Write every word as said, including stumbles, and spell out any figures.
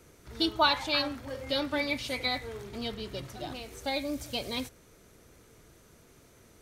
Keep watching, don't burn your sugar, and you'll be good to go. Okay, it's starting to get nice.